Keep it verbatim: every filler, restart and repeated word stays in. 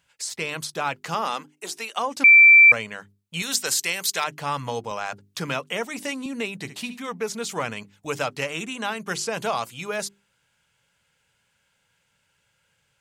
Stamps dot com is the ultimate brainer. Use the Stamps dot com mobile app to mail everything you need to keep your business running with up to eighty-nine percent off U S